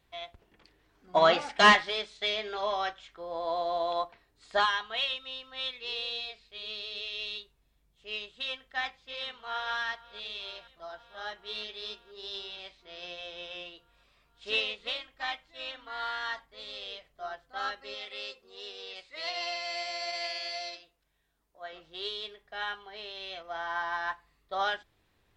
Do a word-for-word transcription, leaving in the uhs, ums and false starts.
Ой, скажи, синочку, самий мій миліший, чи жінка, чи мати, хто ж тобі рідніший? Чи жінка, чи мати, хто ж тобі рідніший? Ой, жінка мила, то ж